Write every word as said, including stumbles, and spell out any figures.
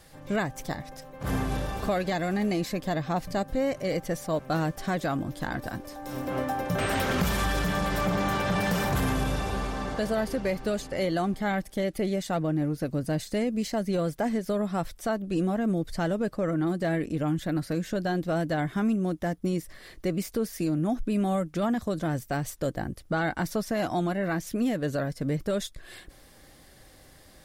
رد کرد. کارگران نیشکر هفت تپه اعتصاب و تجمع کردند. وزارت بهداشت اعلام کرد که طی شبانه روز گذشته بیش از یازده هزار و هفتصد بیمار مبتلا به کرونا در ایران شناسایی شدند و در همین مدت نیز دویست و سی و نه بیمار جان خود را از دست دادند. بر اساس آمار رسمی وزارت بهداشت